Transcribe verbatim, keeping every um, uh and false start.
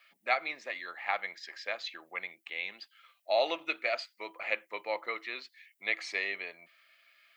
That means that you're having success, you're winning games. All of the best fo- head football coaches, Nick Saban,